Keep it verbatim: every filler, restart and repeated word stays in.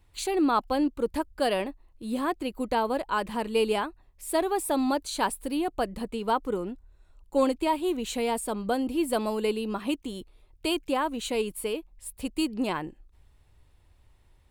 क्षणमापन पृथक्करण ह्या त्रिकूटावर आधारलेल्या सर्वसंमत शास्त्रीय पद्धती वापरून कोणत्याही विषयासंबंधी जमवलेली माहिती ते त्या विषयीचे स्थितिज्ञान.